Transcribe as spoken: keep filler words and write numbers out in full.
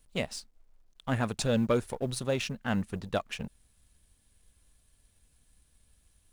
Yes, I have a turn both for observation and for deduction.